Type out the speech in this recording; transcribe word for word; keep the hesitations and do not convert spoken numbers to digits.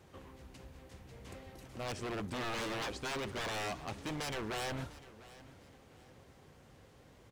Nice little dual watch there. We've got a, a thin man of ram